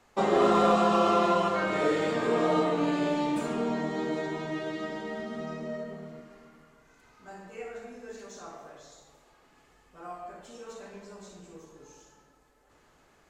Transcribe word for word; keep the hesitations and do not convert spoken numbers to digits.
Manté les viudes i els orfes, però capgira els camins dels injustos.